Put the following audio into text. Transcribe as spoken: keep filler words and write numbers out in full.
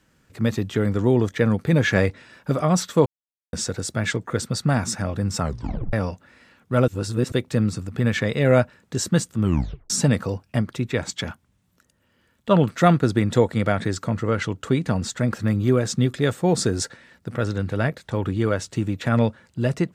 committed during the rule of General Pinochet, have asked for forgiveness at a special Christmas Mass held in Sao Paulo. Relatives of victims of the Pinochet era dismissed the move as a cynical, empty gesture. Donald Trump has been talking about his controversial tweet on strengthening U S nuclear forces. The president-elect told a U S T V channel, "Let it